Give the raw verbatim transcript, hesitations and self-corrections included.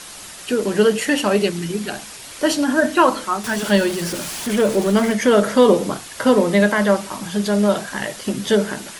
就我觉得缺少一点美感。但是呢，它的教堂还是很有意思的，就是我们当时去了科隆嘛，科隆那个大教堂是真的还挺震撼的。